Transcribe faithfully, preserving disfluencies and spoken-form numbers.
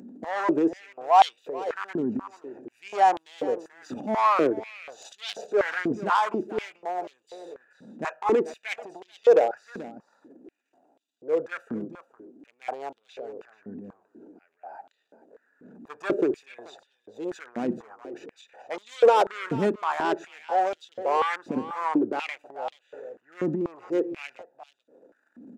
all of this life encounter these V M moments, these hard, stress-filled, anxiety-filled moments that unexpectedly hit us. No different from that ambush I encountered in Iraq. The difference is, these are life ambushes. And you're not being hit by actual bullets, bombs that occur on the battlefield. You're being hit by the